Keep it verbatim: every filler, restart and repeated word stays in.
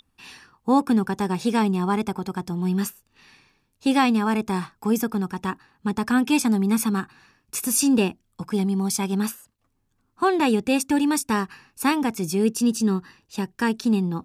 多くの方が被害に遭われたことかと思います。被害に遭われたご遺族の方、また関係者の皆様、謹んでお悔やみ申し上げます。本来予定しておりましたさんがつじゅういちにちのひゃっかい記念の